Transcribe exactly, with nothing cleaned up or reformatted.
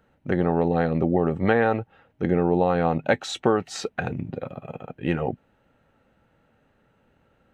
They're going to rely on the word of man. They're going to rely on experts and, uh, you know,